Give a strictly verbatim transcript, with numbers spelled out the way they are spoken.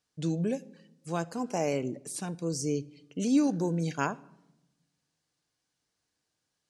double voit quant à elle s'imposer Lyubomira